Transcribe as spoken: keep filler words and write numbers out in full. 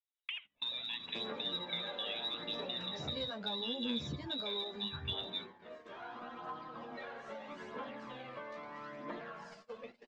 Сиреноголовый, сиреноголовый.